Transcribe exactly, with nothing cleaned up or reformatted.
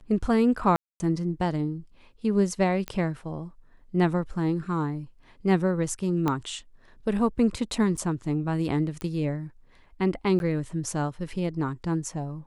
In playing cards and in betting, he was very careful, never playing high, never risking much, but hoping to turn something by the end of the year, and angry with himself if he had not done so.